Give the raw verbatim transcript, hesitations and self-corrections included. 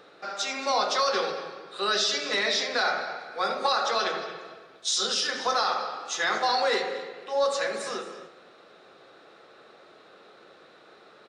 经贸交流和新联新的文化交流，持续扩大全方位、多层次。